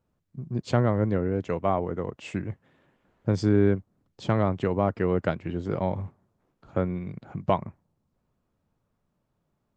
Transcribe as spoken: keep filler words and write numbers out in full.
香港跟纽约的酒吧我也都有去，但是香港酒吧给我的感觉就是哦，很很棒。